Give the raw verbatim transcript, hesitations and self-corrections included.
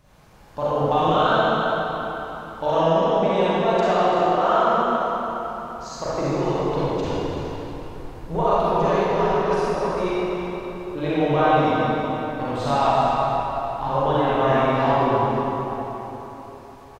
Perumpamaan orang mukmin yang membaca Al-Quran seperti buah tunja. Buah tunja itu hampir seperti limau bali yang besar, aromanya baik, harum.